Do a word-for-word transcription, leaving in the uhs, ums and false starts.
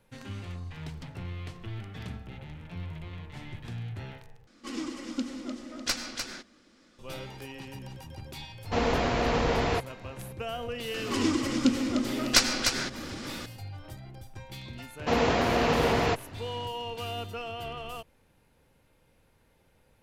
Запоздалые